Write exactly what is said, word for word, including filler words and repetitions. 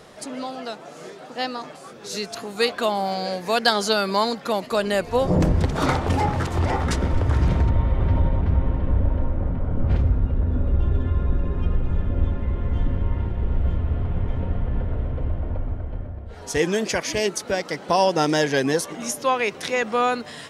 Tout le monde, vraiment. J'ai trouvé qu'on va dans un monde qu'on connaît pas. C'est venu me chercher un petit peu à quelque part dans ma jeunesse. L'histoire est très bonne.